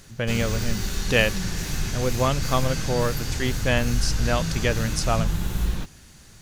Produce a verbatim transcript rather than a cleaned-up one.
bending over him, dead, and with one common accord the three friends knelt together in silence.